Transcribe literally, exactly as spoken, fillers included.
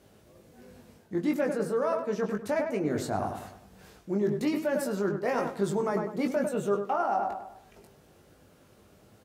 Your defenses are up because you're protecting yourself. When your defenses are down, because when my defenses are up,